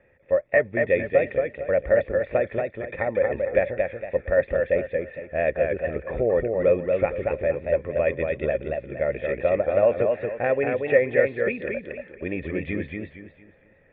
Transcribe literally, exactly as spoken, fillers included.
for everyday safety. For a person cycling, a camera is better for personal safety because uh, it can record road traffic events and provide digital evidence to the Garda Síochána. And also, uh, we need to change our speed limit. We need to reduce